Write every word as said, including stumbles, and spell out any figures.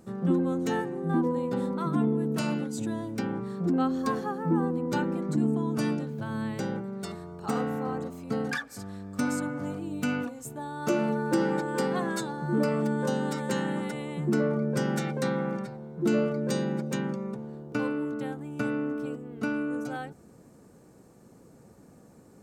noble and lovely, a heart without no strength, Baha running back in twofold and divine, power far diffused, constantly is thine. Oh, Delian king, whose life